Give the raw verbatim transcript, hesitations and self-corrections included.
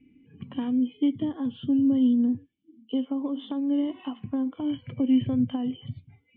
Camiseta azul marino y rojo sangre a franjas horizontales.